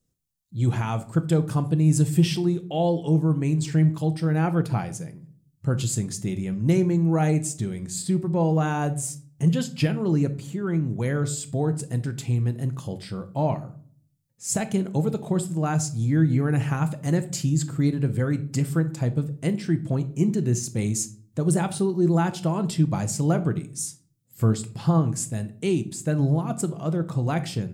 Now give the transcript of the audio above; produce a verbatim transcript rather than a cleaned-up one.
You have crypto companies officially all over mainstream culture and advertising, purchasing stadium naming rights, doing Super Bowl ads, and just generally appearing where sports, entertainment, and culture are. Second, over the course of the last year, year and a half, N F Ts created a very different type of entry point into this space that was absolutely latched onto by celebrities. First punks, then apes, then lots of other collections.